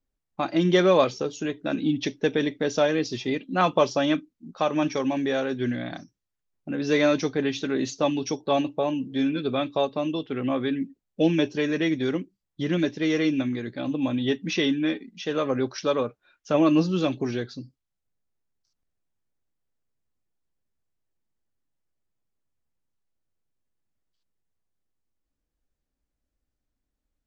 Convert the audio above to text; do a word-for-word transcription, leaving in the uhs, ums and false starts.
Ha, engebe varsa sürekli hani in çık tepelik vesaireyse şehir ne yaparsan yap karman çorman bir yere dönüyor yani. Hani bize genelde çok eleştiriyor. İstanbul çok dağınık falan deniliyor da ben Kağıthane'de oturuyorum. Abi benim on metre ileriye gidiyorum. yirmi metre yere inmem gerekiyor anladın mı? Hani yetmiş eğimli şeyler var, yokuşlar var. Sen buna nasıl düzen kuracaksın?